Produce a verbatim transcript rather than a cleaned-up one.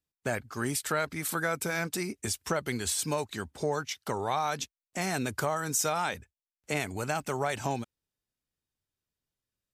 That grease trap you forgot to empty is prepping to smoke your porch, garage, and the car inside. And without the right home